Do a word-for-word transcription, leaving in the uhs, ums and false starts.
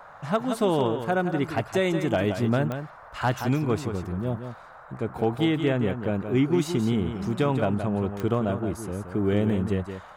하고서 사람들이 가짜인 줄 알지만 봐주는 것이거든요. 그러니까 거기에 대한 약간 의구심이 부정 감성으로 드러나고 있어요. 그 외에는 이제